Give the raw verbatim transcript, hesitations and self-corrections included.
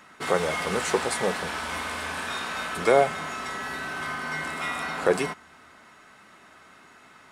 Понятно. Ну что, посмотрим. Да. Ходить.